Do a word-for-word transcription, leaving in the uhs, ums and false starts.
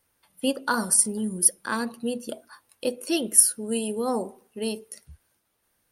Feed us news and media it thinks we will read.